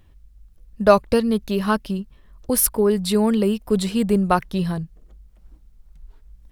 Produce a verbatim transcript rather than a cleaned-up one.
Doctor ਨੇ ਕਿਹਾ ਕੀ ਉਸ ਕੋਲ ਜਿਉਣ ਲਈ ਕੁੱਝ ਹੀ ਦਿਨ ਬਾਕੀ ਹਨ।